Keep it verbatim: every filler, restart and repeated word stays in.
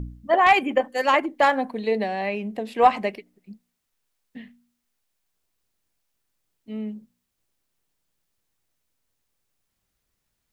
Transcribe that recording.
ده العادي، ده بتاع- العادي بتاعنا كلنا يعني، انت مش لوحدك يعني. امم.